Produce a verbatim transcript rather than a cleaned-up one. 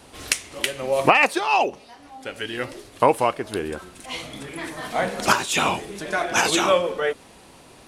Lasso! Is that video? Oh fuck, it's video. Alright. Lasso! Lasso!